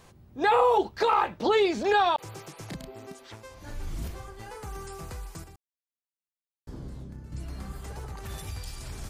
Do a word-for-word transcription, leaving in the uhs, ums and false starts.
No! God, please, no!